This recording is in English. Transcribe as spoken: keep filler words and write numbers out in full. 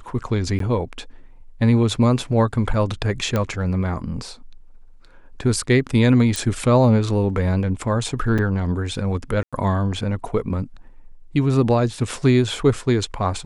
quickly as he hoped, and he was once more compelled to take shelter in the mountains. To escape the enemies who fell on his little band in far superior numbers and with better arms and equipment, he was obliged to flee as swiftly as possible.